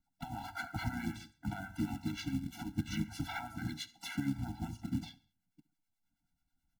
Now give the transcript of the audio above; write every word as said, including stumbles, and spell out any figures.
had uh, the audition for the Dukes of Hazzard through her husband.